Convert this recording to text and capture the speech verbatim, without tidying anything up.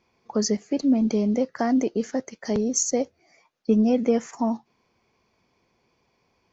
yakoze filime ndende kandi ifatika yise Ligne de front